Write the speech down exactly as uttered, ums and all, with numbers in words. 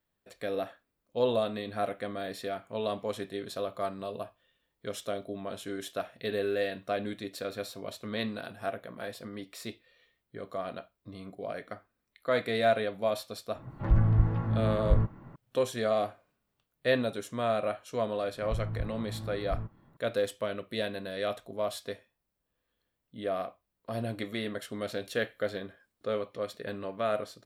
hetkellä ollaan niin härkämäisiä, ollaan positiivisella kannalla jostain kumman syystä edelleen, tai nyt itse asiassa vasta mennään härkämäisemmiksi, joka on niin kuin aika kaiken järjen vastasta. Öö, tosiaan ennätysmäärä suomalaisia osakkeenomistajia, käteispaino pienenee jatkuvasti, ja ainakin viimeksi kun mä sen tsekkasin, toivottavasti en ole väärässä,